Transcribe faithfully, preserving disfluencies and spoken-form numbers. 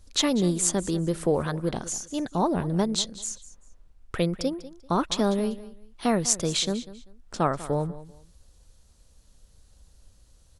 Chinese have been beforehand with us in all our inventions. Printing, artillery, aerostation, chloroform.